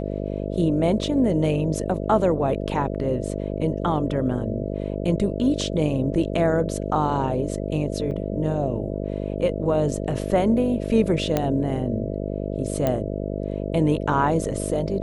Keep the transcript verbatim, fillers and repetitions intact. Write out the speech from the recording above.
He mentioned the names of other white captives in Omdurman, and to each name the Arab's eyes answered no. It was Effendi Feversham then, he said, and the eyes assented